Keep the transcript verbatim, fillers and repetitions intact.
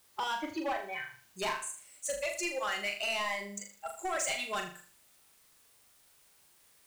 Uh, fifty-one now. Yes. So fifty-one, and of course anyone